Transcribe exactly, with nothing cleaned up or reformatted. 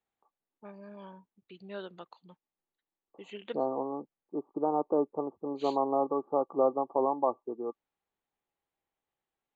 Ha, bilmiyordum bak onu. Üzüldüm. Yani onu eskiden hatta ilk tanıştığımız zamanlarda o şarkılardan falan bahsediyordu.